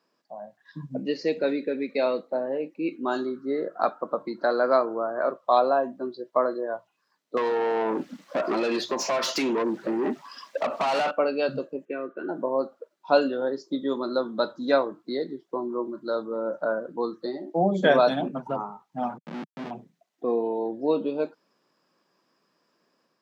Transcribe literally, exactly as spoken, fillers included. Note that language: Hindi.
हाँ। अब जैसे कभी कभी क्या होता है कि मान लीजिए आपका पपीता लगा हुआ है और पाला एकदम से पड़ गया, तो मतलब इसको फास्टिंग बोलते हैं। तो अब पाला पड़ गया तो फिर क्या होता है ना, बहुत फल जो है इसकी जो मतलब बतिया होती है जिसको हम लोग मतलब अ, बोलते हैं फूल कहते शुरुआत हैं में। मतलब। हाँ, हाँ। तो वो जो है